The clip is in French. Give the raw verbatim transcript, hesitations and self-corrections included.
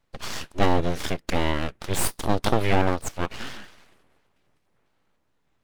Non, des trucs euh, plus trop, trop violents, tu vois.